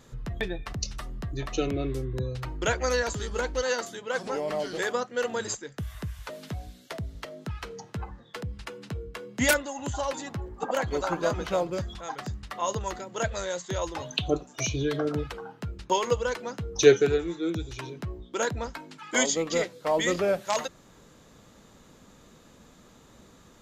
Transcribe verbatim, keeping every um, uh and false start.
Dip candan döndü ya. Bırak bana yaslığı, bırak bana yaslığı, bırakma. Bebe atmıyorum Malis'te. Bir anda ulusalcıyı bırakma, tamam devam et. Devam et. Aldım Okan, bırakma yaslığı, aldım onu. Hadi düşecek abi. Torlu bırakma. Cephelerimiz dönünce düşecek. Bırakma. üç, iki, bir, kaldır.